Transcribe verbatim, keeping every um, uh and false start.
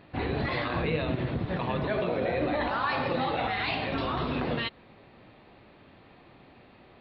hỏi câu hỏi tuyệt vời để bạn